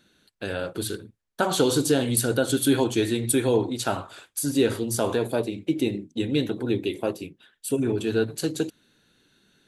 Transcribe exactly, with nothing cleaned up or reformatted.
呃，不是，当时候是这样预测，但是最后决定最后一场直接横扫掉快艇，一点颜面都不留给快艇。所以我觉得在这